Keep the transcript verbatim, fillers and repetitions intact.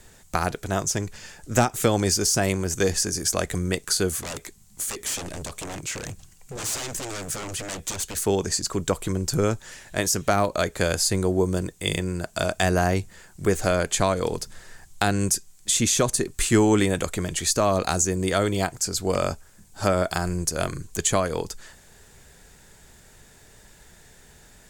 bad at pronouncing. That film is the same as this, as it's like a mix of like fiction and documentary. The same thing with the film she made just before this. It's called Documenteur, and it's about like a single woman in uh, L A with her child, and she shot it purely in a documentary style, as in the only actors were her and um, the child.